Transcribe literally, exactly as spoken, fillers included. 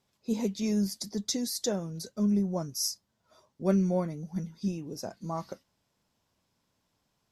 He had used the two stones only once, one morning when he was at market.